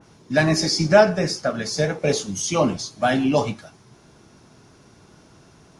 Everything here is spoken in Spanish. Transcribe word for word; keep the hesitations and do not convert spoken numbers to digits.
La necesidad de establecer presunciones va en lógica.